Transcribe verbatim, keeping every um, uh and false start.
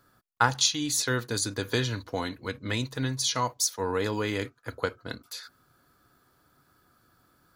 Atchee served as a division point with maintenance shops for railway equipment.